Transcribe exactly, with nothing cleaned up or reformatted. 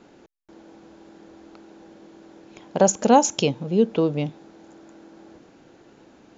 раскраски в ютубе